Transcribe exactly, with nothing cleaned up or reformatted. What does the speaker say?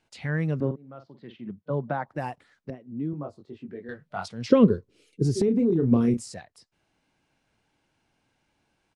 tearing of the muscle tissue to build back that, that new muscle tissue bigger, faster, and stronger. It's the same thing with your mindset.